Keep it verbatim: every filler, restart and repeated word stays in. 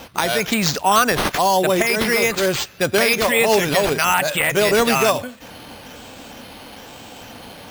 I think he's honest. Oh, the wait, Patriots, there you go, the there Patriots hold are it, hold it. not getting Bill, there we done. go.